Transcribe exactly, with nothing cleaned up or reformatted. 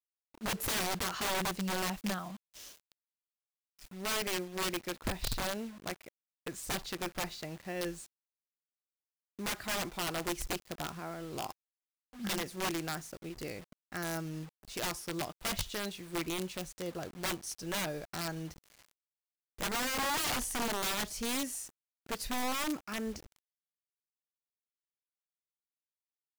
would say about how you're living your life now? Really, really good question. Like, it's such a good question, because my current partner, we speak about her a lot, mm. and it's really nice that we do. Um, she asks a lot of questions. She's really interested, like, wants to know, and there are a lot of similarities between them, and